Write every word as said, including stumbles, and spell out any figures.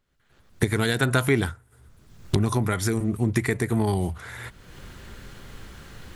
De que no haya tanta fila. Uno comprarse un, un tiquete como